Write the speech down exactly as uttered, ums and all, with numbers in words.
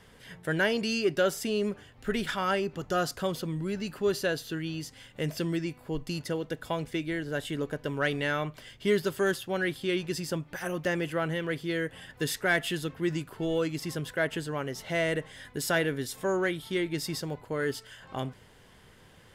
For ninety, it does seem pretty high, but does come some really cool accessories and some really cool detail with the Kong figures. Let's actually look at them right now. Here's the first one right here. You can see some battle damage around him right here. The scratches look really cool. You can see some scratches around his head, the side of his fur right here. You can see some, of course, um